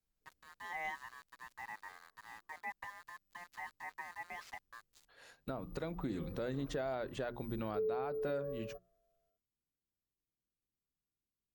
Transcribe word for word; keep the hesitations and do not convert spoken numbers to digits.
Não, tranquilo. Então a gente já, já combinou a data, a gente